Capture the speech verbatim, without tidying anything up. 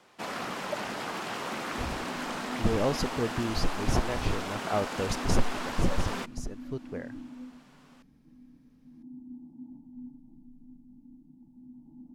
They also produce a selection of outdoor-specific accessories and footwear.